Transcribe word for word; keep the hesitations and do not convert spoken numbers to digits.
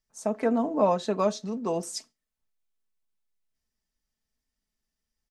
Só que eu não gosto, eu gosto do doce.